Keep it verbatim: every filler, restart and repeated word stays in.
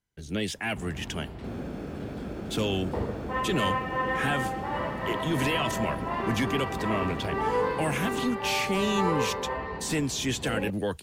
It's a nice average time. So, you know, have you have a day off tomorrow? Would you get up at the normal time? Or have you changed since you started working?